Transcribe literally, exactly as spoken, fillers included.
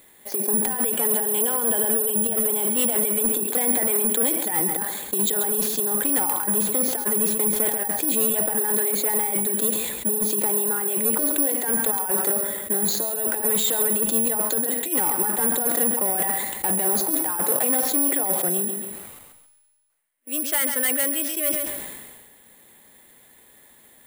puntate che andranno in onda dal lunedì al venerdì dalle venti e trenta alle ventuno e trenta. Il giovanissimo Crinò ha dispensato e dispenserà la Sicilia parlando dei suoi aneddoti, musica, animali, agricoltura e tanto altro. Non solo Carme Show di T V otto per Crinò, ma tanto altro ancora. L'abbiamo ascoltato ai nostri microfoni. Vincenzo, una grandissima